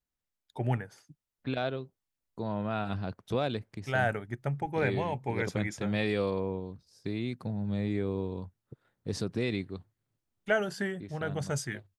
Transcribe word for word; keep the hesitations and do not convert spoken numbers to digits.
comunes. Claro, como más actuales quizás. Claro, que está un poco de moda, un Eh, poco de eso repente quizás. medio, sí, como medio esotérico, Claro, sí, una quizás cosa más así. que.